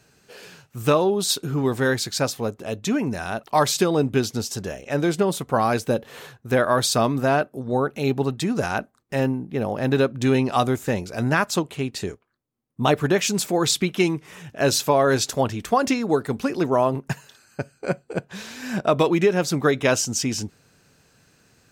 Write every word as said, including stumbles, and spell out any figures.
Those who were very successful at, at doing that are still in business today. And there's no surprise that there are some that weren't able to do that and, you know, ended up doing other things. And that's okay too. My predictions for speaking as far as twenty twenty were completely wrong. uh, but we did have some great guests in season